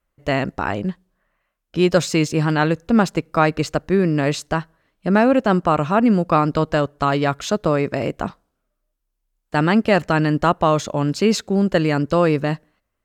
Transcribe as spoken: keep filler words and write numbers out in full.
eteenpäin. Kiitos siis ihan älyttömästi kaikista pyynnöistä, ja mä yritän parhaani mukaan toteuttaa jaksotoiveita. Tämänkertainen tapaus on siis kuuntelijan toive,